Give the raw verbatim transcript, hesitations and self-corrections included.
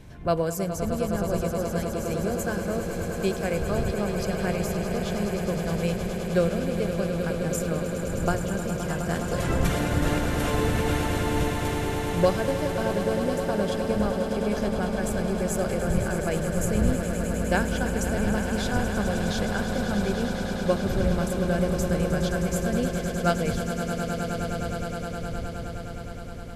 و با زمزمه نوای بازانگیز یا زهرا پیکر پاک را متحرر سیخته شهید گمنامه دوران دلخواه مقدس را بدرقه کردند. با هدف بهره‌داری از تلاش‌های مواکب خدمت‌رسانی به زائران اربعین حسینی در شهرستان مکی شهر همایش عهد همدلی با حضور مسئولان استانی و شهرستانی و غیره